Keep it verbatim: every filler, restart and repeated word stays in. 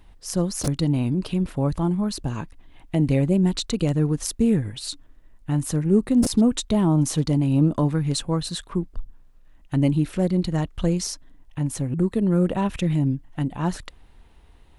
So Sir Daname came forth on horseback, and there they met together with spears. And Sir Lucan smote down Sir Daname over his horse's croup. And then he fled into that place, and Sir Lucan rode after him, and asked